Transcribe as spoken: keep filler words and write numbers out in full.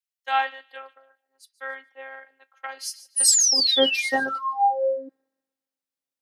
died at Dover, and is buried there in the Christ Episcopal Church Cemetery.